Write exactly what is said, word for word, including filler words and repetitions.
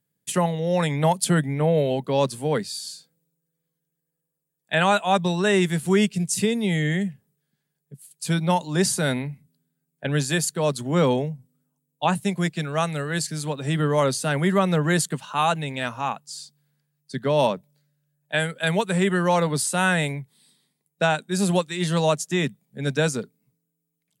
strong warning not to ignore God's voice. And I, I believe if we continue to not listen and resist God's will, I think we can run the risk, this is what the Hebrew writer is saying, we run the risk of hardening our hearts to God. And, and what the Hebrew writer was saying, that this is what the Israelites did in the desert.